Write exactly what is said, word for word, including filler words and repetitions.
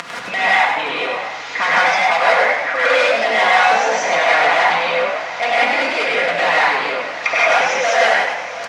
Map view. Context color. Create an analysis area map view and configure the map view. Press start.